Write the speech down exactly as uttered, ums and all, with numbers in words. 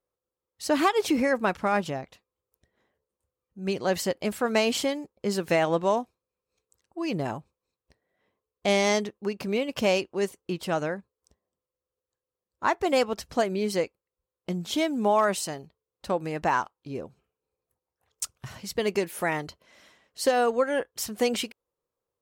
So how did you hear of my project? Meatloaf said, information is available. We know. And we communicate with each other. I've been able to play music, and Jim Morrison told me about you. He's been a good friend. So what are some things you